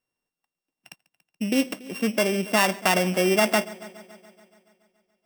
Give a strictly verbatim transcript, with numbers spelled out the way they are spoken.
Vic supervisar para impedir ataques